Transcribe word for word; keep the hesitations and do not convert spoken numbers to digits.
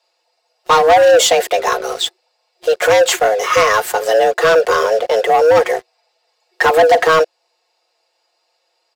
While wearing safety goggles, he transferred half of the new compound into a mortar, covered the compound